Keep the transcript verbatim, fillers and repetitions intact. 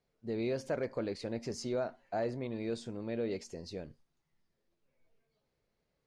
Debido a esta recolección excesiva, ha disminuido su número y extensión.